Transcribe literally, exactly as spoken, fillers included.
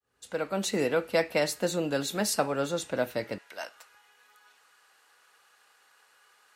Però considero que aquest és un dels més saborosos per a fer aquest plat.